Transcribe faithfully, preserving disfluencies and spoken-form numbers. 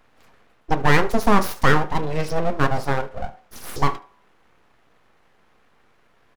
The branches are stout and usually horizontal, flat.